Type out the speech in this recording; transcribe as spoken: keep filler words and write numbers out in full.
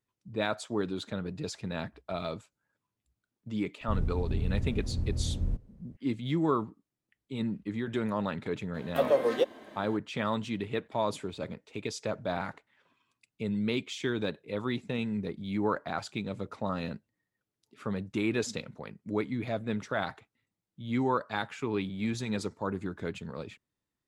that's where there's kind of a disconnect of the accountability. And I think it's, it's, if you were in, if you're doing online coaching right now, I would challenge you to hit pause for a second, take a step back, and make sure that everything that you are asking of a client from a data standpoint, what you have them track, you are actually using as a part of your coaching relationship.